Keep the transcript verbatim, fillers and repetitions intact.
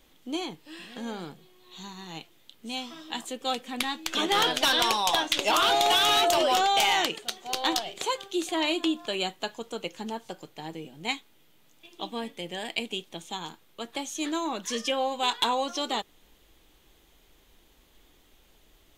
ね、うん、はい。ね、あ、すごい、かなったかなったのやったーと思って。あ、さっきさ、エディットやったことでかなったことあるよね。覚えてる？エディットさ、私の頭上は青空。